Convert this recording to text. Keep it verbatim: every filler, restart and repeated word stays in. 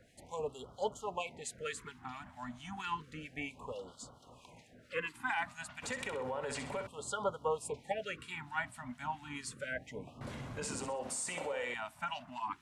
part of the ultralight displacement mode, or U L D B craze. And in fact, this particular one is equipped with some of the boats that probably came right from Bill Lee's factory. This is an old Seaway uh, fiddle block